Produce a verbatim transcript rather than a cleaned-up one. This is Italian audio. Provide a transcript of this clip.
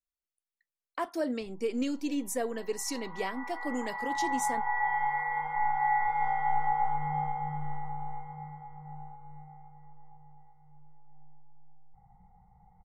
Attualmente ne utilizza una versione bianca con una croce di San